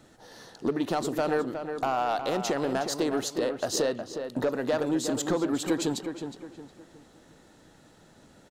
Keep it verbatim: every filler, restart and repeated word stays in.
Liberty Counsel founder uh, and chairman Matt Staver sta said Governor Gavin Newsom's COVID restrictions